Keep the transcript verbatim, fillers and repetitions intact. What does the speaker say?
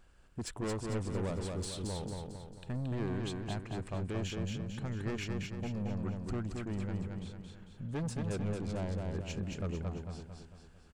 Its growth, nevertheless, was slow. Ten years after the foundation, the congregation only numbered thirty-three members. Vincent had no desire that it should be otherwise.